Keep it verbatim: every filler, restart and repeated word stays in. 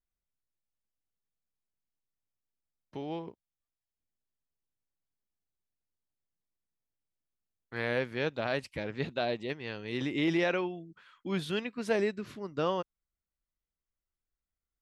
Pô, é verdade, cara, verdade, é mesmo. Ele, ele era o, os únicos ali do fundão.